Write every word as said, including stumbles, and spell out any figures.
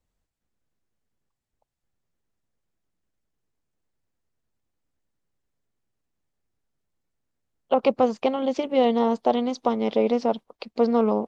Lo que pasa es que no le sirvió de nada estar en España y regresar, porque pues no lo,